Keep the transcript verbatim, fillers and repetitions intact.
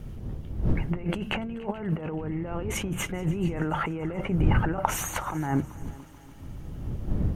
Dagi kan yuɣal-d ar wallaɣ-is yettnadi gar lexyalat i d-yexleq s ssexmam.